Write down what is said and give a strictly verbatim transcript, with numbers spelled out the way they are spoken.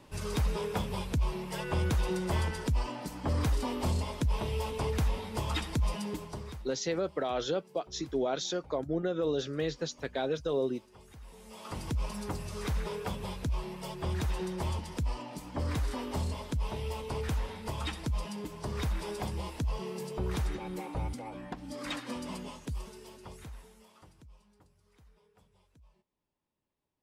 La seva prosa pot situar-se com una de les més destacades de la literatura.